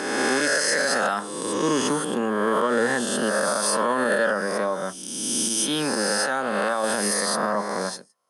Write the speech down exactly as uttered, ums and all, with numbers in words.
suhtumine rolliühendusega astronoomia terroriteoga. Siin, kuidas seal on peaosaliseks marokolased.